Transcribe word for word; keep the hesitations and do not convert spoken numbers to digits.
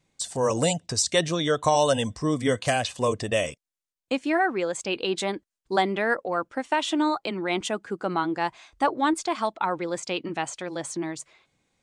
for a link to schedule your call and improve your cash flow today. If you're a real estate agent, lender, or professional in Rancho Cucamonga that wants to help our real estate investor listeners,